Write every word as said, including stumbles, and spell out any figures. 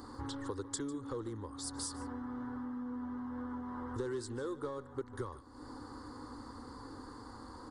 for the two holy mosques. There is no God but God.